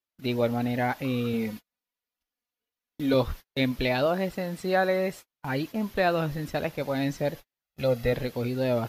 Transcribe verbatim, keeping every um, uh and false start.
De igual manera, eh, los empleados esenciales, hay empleados esenciales que pueden ser los de recogido de